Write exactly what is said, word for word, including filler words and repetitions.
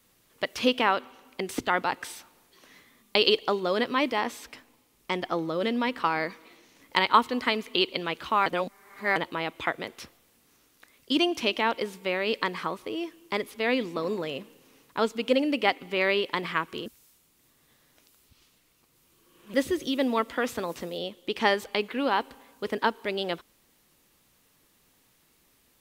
but takeout and Starbucks. I ate alone at my desk and alone in my car, and I oftentimes ate in my car and at my apartment. Eating takeout is very unhealthy, and it's very lonely. I was beginning to get very unhappy. This is even more personal to me because I grew up with an upbringing of